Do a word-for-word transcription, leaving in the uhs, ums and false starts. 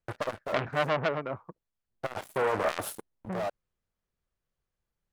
I don't know. I saw that.